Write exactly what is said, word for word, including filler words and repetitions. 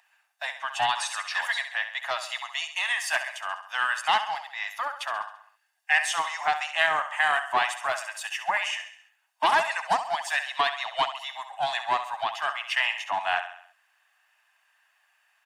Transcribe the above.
a Virginia significant pick because he would be in his second term. There is not going to be a third term, and so you have the heir apparent vice president situation. Biden at one point said he might be a one, he would only run for one term. He changed on that.